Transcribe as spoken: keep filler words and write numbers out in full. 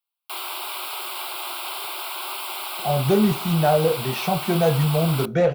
En demi-finale des championnats du monde de Berlin.